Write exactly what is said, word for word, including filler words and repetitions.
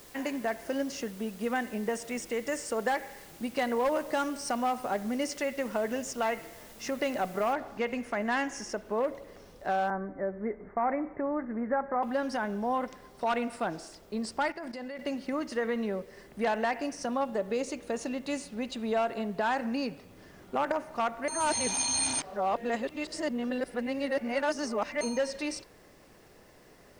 That films should be given industry status so that we can overcome some of administrative hurdles like shooting abroad, getting finance support, um, uh, foreign tours, visa problems, and more foreign funds. In spite of generating huge revenue, we are lacking some of the basic facilities which we are in dire need. Lot of corporate industries